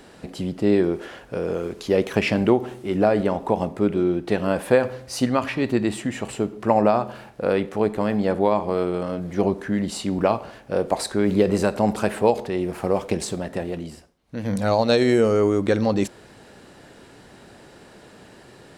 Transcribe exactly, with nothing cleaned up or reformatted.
Activité euh, euh, qui aille crescendo, et là il y a encore un peu de terrain à faire. Si le marché était déçu sur ce plan-là, euh, il pourrait quand même y avoir euh, du recul ici ou là, euh, parce qu'il y a des attentes très fortes et il va falloir qu'elles se matérialisent. Alors on a eu euh, également des